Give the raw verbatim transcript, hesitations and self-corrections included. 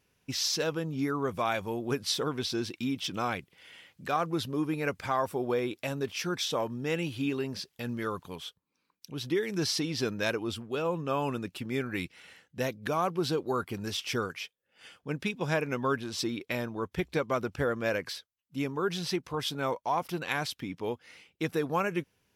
A seven-year revival with services each night. God was moving in a powerful way, and the church saw many healings and miracles. It was during this season that it was well known in the community that God was at work in this church. When people had an emergency and were picked up by the paramedics, the emergency personnel often asked people if they wanted to